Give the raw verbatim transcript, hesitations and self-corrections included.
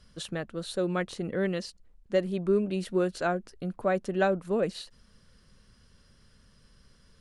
The smith was so much in earnest that he boomed these words out in quite a loud voice.